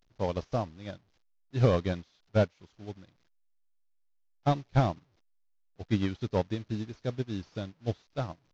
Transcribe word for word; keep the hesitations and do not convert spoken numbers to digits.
totala sanningen i högerns världsåskådning. Han kan, och i ljuset av de empiriska bevisen måste han,